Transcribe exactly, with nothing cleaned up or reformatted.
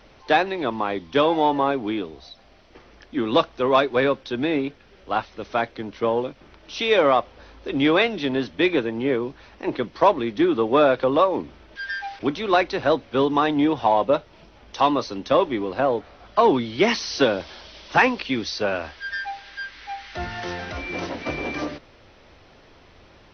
standing on my dome on my wheels. You look the right way up to me, laughed the Fat Controller. Cheer up. The new engine is bigger than you and can probably do the work alone. Would you like to help build my new harbor? Thomas and Toby will help. Oh, yes, sir. Thank you, sir.